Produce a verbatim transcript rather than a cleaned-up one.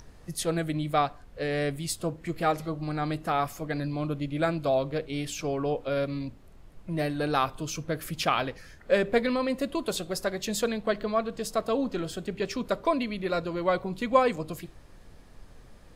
edizione veniva eh, visto più che altro come una metafora nel mondo di Dylan Dog e solo um, nel lato superficiale. Eh, per il momento è tutto. Se questa recensione in qualche modo ti è stata utile o se ti è piaciuta, condividila dove vuoi con chi vuoi. Voto finale.